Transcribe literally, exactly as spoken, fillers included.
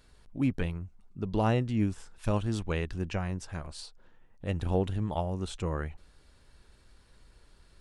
Weeping, the blind youth felt his way to the giant's house, and told him all the story.